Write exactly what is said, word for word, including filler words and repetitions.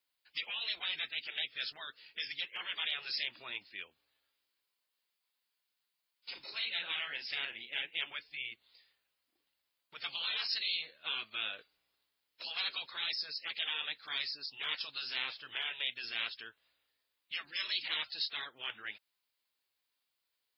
The only way that they can make this work is to get everybody on the same playing field. Complete and utter insanity. And, and with the with the velocity of uh, political crisis, economic crisis, natural disaster, man-made disaster, you really have to start wondering